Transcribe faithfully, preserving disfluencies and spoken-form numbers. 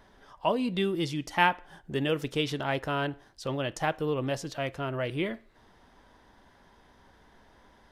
All you do is you tap the notification icon. So I'm going to tap the little message icon right here.